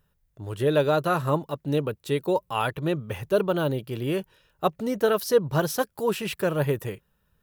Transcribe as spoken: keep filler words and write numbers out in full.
मुझे लगा था हम अपने बच्चे को आर्ट में बेहतर बनाने के लिए अपनी तरफ से भरसक कोशिश कर रहे थे।